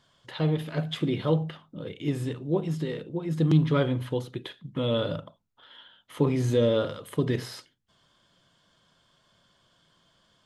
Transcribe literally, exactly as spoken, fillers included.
tariff actually help? Uh, is what is the what is the main driving force bet uh, for his uh, for this?